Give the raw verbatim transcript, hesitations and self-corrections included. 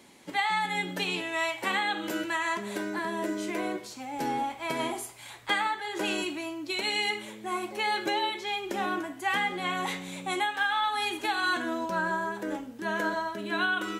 Better be right at my untrimmed chest. I believe in you like a virgin, you're Madonna, and I'm always gonna wanna blow your mind.